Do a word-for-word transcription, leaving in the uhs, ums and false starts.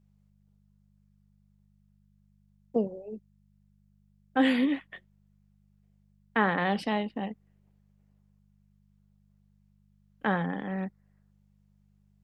โอ้ยอ่าใช่ใช่อ่า